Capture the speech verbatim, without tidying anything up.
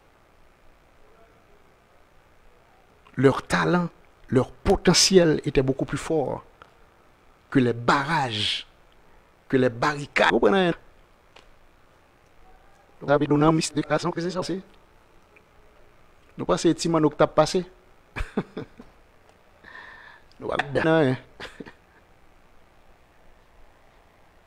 Leur talent, leur potentiel était beaucoup plus fort que les barrages, que les barricades. Vous comprenez? Vous avez donné un mystère que c'est ça. Nous passons les petits manos que tu as passé. Nous allons bien.